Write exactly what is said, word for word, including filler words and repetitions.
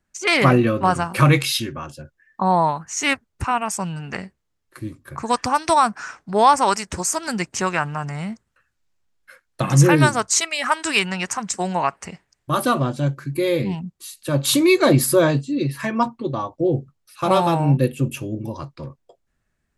실, 말년으로. 맞아. 결핵실, 맞아. 어, 실 팔았었는데. 그니까. 그것도 한동안 모아서 어디 뒀었는데 기억이 안 나네. 근데 살면서 나는, 취미 한두 개 있는 게 참 좋은 것 같아. 맞아, 맞아. 그게 응, 진짜 취미가 있어야지 살맛도 나고 어, 살아가는데 좀 좋은 것 같더라고.